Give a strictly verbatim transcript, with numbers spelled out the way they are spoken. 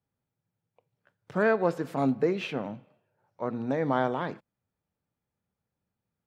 Prayer was the foundation of Nehemiah's life.